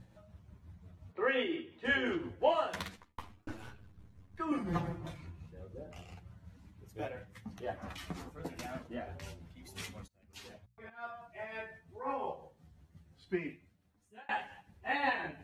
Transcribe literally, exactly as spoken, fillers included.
Three, two, one. It's better. Yeah. Further down. Yeah. Yeah. And roll. Speed. Set. And